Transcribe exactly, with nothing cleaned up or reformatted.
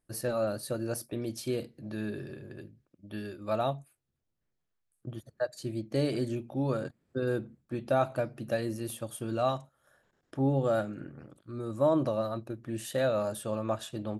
sur, euh, sur des aspects métiers de, de, voilà, de cette activité et du coup, euh, je peux plus tard capitaliser sur cela pour euh, me vendre un peu plus cher euh, sur le marché d'emploi.